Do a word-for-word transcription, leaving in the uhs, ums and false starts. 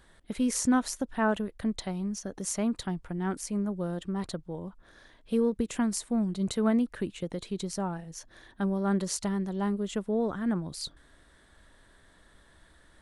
If he snuffs the powder it contains, at the same time pronouncing the word Matabor, he will be transformed into any creature that he desires, and will understand the language of all animals.